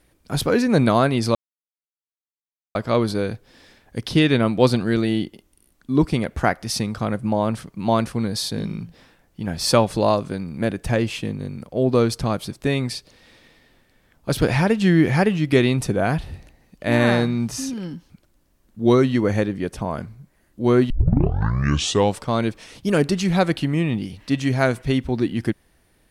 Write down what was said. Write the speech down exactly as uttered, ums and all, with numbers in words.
I suppose in the nineties, like, like I was a, a kid and I wasn't really looking at practicing kind of mind, mindfulness and, you know, self-love and meditation and all those types of things. I suppose, how did you, how did you get into that? And yeah. hmm. were you ahead of your time? Were you yourself kind of, you know, did you have a community? Did you have people that you could